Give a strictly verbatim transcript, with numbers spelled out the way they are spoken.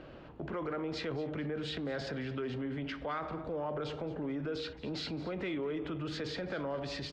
O programa encerrou o primeiro semestre de dois mil e vinte e quatro com obras concluídas em cinquenta e oito dos sessenta e nove sistemas